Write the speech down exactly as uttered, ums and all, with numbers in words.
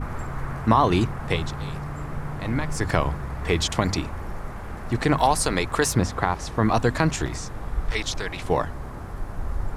Mali, page eight, and Mexico, page twenty. You can also make Christmas crafts from other countries, page thirty-four.